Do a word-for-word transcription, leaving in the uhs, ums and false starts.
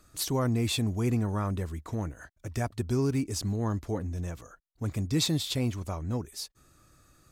To our nation waiting around every corner, adaptability is more important than ever. When conditions change without notice,